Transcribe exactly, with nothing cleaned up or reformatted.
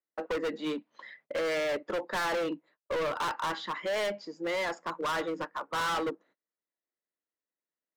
coisa de é, trocarem uh, as charretes, né, as carruagens a cavalo.